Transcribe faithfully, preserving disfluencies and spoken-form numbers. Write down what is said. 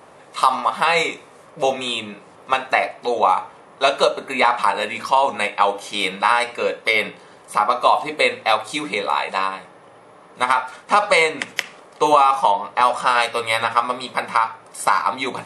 ทำให้โบมีนมันแตกตัวแล้วเกิดปฏิกิริยาผ่านเรดิคอลในแอลเคนได้เกิดเป็นสารประกอบที่เป็นแอลคิลเฮไลด์ได้นะครับถ้าเป็นตัวของแอลไคน์ตัวนี้นะครับมันมีพันธะสามอยู่